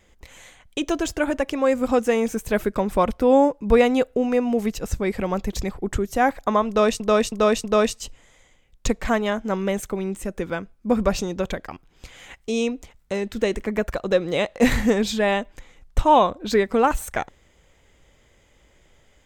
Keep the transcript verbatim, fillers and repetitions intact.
I to też trochę takie moje wychodzenie ze strefy komfortu, bo ja nie umiem mówić o swoich romantycznych uczuciach, a mam dość, dość, dość, dość czekania na męską inicjatywę, bo chyba się nie doczekam. I tutaj taka gadka ode mnie, że to, że jako laska